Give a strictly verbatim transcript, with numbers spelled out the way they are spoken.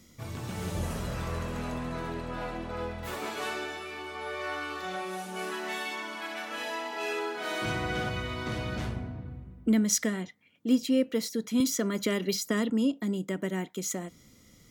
नमस्कार, लीजिए प्रस्तुत हैं समाचार विस्तार में अनीता बरार के साथ।